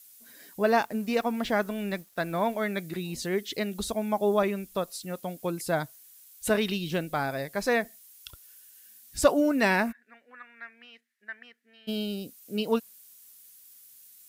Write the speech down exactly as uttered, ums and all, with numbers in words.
Wala, hindi ako masyadong nagtanong or nag-research and gusto kong makuha yung thoughts nyo tungkol sa sa religion, pare. Kasi sa una, nung unang na-meet, na-meet ni, ni